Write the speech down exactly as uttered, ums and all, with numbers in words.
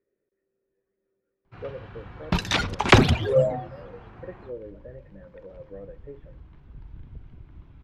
One of the first projects was particularly many commands allows raw dictation.